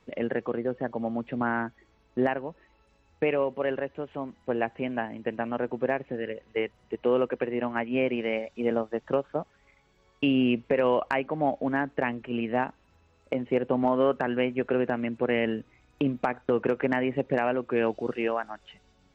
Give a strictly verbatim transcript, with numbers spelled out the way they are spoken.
el recorrido sea como mucho más largo, pero por el resto son pues las tiendas intentando recuperarse de, de, de todo lo que perdieron ayer y de, y de los destrozos, y pero hay como una tranquilidad, en cierto modo, tal vez yo creo que también por el impacto, creo que nadie se esperaba lo que ocurrió anoche.